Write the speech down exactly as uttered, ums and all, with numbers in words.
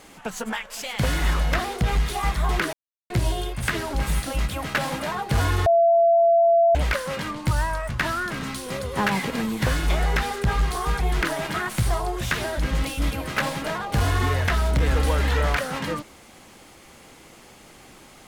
for some action. When you get home and need to sleep, you gonna work, work on me. I like it when you do. And in the morning when I socially, you gonna work yeah, on me. Yeah, get to work, girl.